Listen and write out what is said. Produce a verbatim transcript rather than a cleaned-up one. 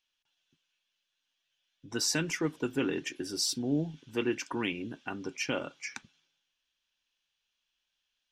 The centre of the village is a small village green and the church.